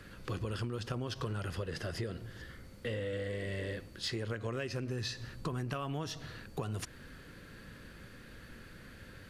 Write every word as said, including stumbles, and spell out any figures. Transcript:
Pues por ejemplo estamos con la reforestación. Eh, si recordáis, antes comentábamos cuando